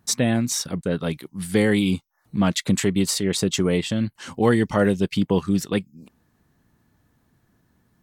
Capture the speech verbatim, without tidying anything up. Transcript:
stance that like very much contributes to your situation, or you're part of the people who's like,